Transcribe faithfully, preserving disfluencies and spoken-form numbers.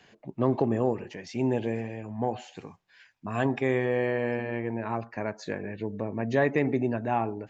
non come ora, cioè Sinner è un mostro, ma anche Alcaraz, cioè, ruba, ma già ai tempi di Nadal,